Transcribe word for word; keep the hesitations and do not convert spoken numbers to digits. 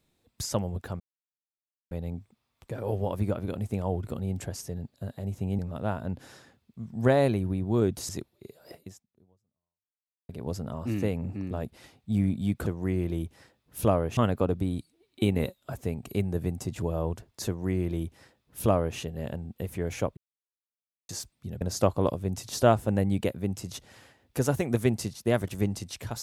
someone would come in and go, oh, what have you got? Have you got anything old? Got any interesting, uh, anything in like that? And rarely we would. It, it, it wasn't our mm, thing. Mm. Like you, you could really flourish. Kind of got to be in it, I think, in the vintage world to really flourish in it. And if you're a shop, just you know, going to stock a lot of vintage stuff, and then you get vintage. Because I think the vintage, the average vintage customer